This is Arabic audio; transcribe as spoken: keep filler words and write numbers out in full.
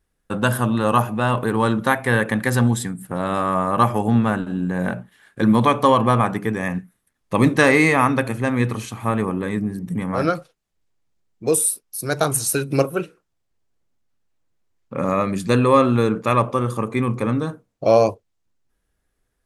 دخل راح بقى، هو البتاع ك- كان كذا موسم، فراحوا هما ال- الموضوع اتطور بقى بعد كده يعني. طب انت ايه عندك افلام ايه ترشحها لي، ولا ايه الدنيا انا معاك؟ بص، سمعت عن سلسله مارفل. آه مش ده اللي هو ال- بتاع الابطال الخارقين والكلام ده؟ اه.